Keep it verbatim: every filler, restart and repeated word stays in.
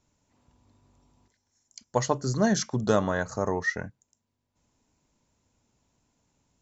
Пошла ты знаешь куда, моя хорошая.